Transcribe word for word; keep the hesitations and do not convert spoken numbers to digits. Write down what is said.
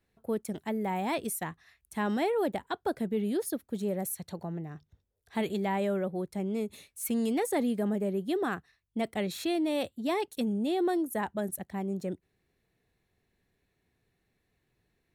Kotun Allah ya isa ta mayarwa da Abba Kabir Yusuf kujerarsa ta gwamna. Har ila yau rahotannin sun yi nazari game da rigima na ƙarshe na yaƙin neman zaɓen tsakanin jam'iyyun